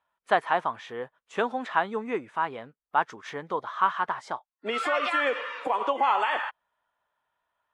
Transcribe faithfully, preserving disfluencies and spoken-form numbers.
在采访时，全红婵用粤语发言，把主持人逗得哈哈大笑。你说一句广东话来。